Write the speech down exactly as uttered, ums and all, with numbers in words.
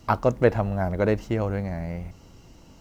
อ่ะก็ไปทำงานก็ได้เที่ยวด้วยไง